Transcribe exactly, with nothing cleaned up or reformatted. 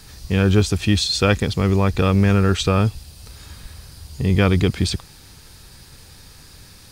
you know, just a few seconds, maybe like a minute or so, and you got a good piece of